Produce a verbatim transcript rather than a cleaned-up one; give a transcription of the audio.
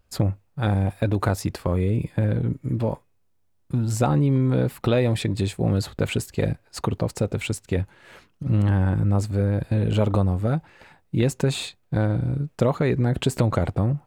edukacji twojej, bo zanim wkleją się gdzieś w umysł te wszystkie skrótowce, te wszystkie nazwy żargonowe, jesteś trochę jednak czystą kartą